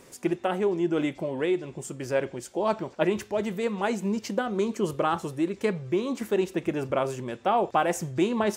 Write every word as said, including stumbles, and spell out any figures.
que ele tá reunido ali com o Raiden, com o Sub-Zero e com o Scorpion, a gente pode ver mais nitidamente os braços dele, que é bem diferente daqueles braços de metal, parece bem mais